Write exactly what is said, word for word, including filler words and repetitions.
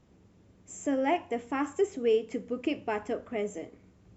select the fastest way to Bukit Batok Crescent